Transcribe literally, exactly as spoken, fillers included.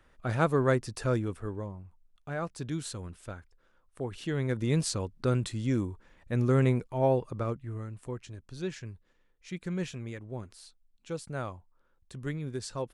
I have a right to tell you of her wrong. I ought to do so, in fact, for hearing of the insult done to you and learning all about your unfortunate position, she commissioned me at once, just now, to bring you this help